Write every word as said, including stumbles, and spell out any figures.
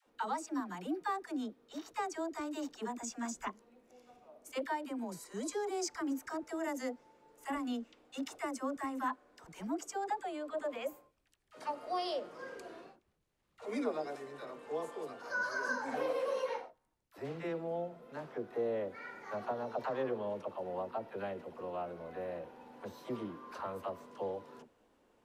淡島マリンパークに生きた状態で引き渡しました。世界でも数十例しか見つかっておらず、さらに生きた状態はとても貴重だということです。かっこいい。海の中で見たら怖そうな感じで、前例もなくてなかなか食べるものとかも分かってないところがあるので、日々観察と